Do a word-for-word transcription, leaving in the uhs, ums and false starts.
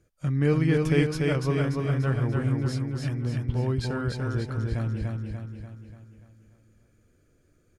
Amelia, Amelia takes Evelyn, Evelyn under her wings and employs her as a companion.